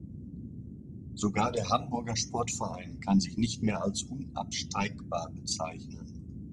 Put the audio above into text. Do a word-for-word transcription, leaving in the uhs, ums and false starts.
Sogar der Hamburger Sportverein kann sich nicht mehr als unabsteigbar bezeichnen.